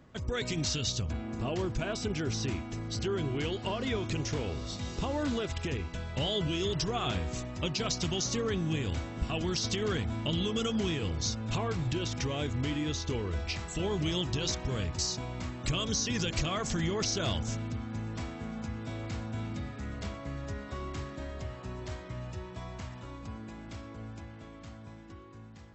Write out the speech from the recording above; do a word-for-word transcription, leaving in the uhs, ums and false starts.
Braking system, power passenger seat, steering wheel audio controls, power liftgate, all-wheel drive, adjustable steering wheel, power steering, aluminum wheels, hard disk drive media storage, four-wheel disc brakes. Come see the car for yourself.